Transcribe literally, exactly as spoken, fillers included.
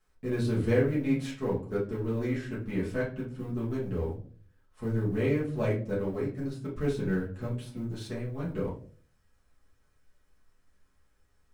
It is a very neat stroke that the release should be effected through the window, for the ray of light that awakens the prisoner comes through the same window.